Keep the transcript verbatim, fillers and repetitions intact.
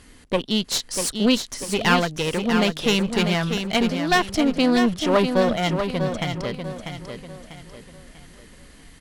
They each squeaked the alligator when they came to him, and left him feeling joyful and contented.